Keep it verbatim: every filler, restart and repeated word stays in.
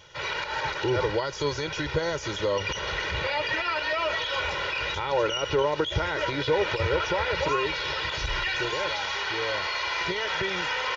Got to watch those entry passes, though. Howard out to Robert Pack. He's open. He'll try a three. Yeah. yeah. Can't be